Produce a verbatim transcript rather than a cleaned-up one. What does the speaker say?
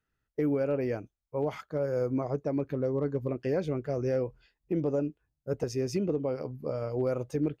ay weerarayaan waa wax ka ma xitaa marka la waraga falanqayaasha waan ka hadlayo in badan ta siyaasiyiin badan baa weerartay markii